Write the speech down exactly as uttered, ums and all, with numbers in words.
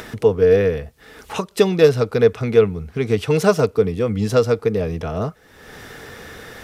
법에 확정된 사건의 판결문, 그렇게 형사사건이죠. 민사사건이 아니라